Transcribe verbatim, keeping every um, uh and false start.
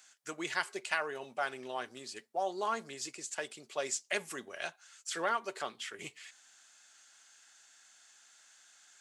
that we have to carry on banning live music while live music is taking place everywhere throughout the country.